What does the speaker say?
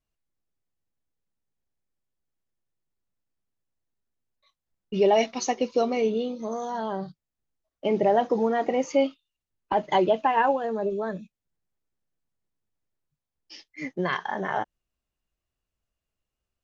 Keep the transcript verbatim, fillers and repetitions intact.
Y yo la vez pasada que fui a Medellín, joda, entré a la Comuna trece, a- allá está agua de marihuana. Nada, nada.